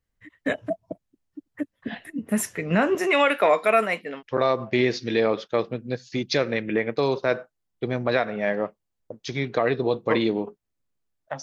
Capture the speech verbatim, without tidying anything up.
確かに何時に終わるかわからないっていうのも。थोड़ा base मिलेगा उसका, उसमें इतने फीचर नहीं मिलेंगे तो शायद तुम्हें मजा नहीं आएगा, चूंकि गाड़ी तो बहुत बड़ी है वो।